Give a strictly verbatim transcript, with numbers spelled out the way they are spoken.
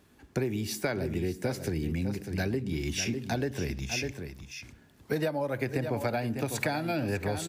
Prevista la diretta streaming dalle dieci alle tredici. Vediamo ora che tempo farà in Toscana nelle prossime